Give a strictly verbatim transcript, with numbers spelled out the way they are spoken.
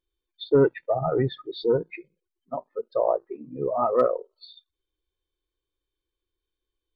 Search bar is for searching, not for typing U R Ls.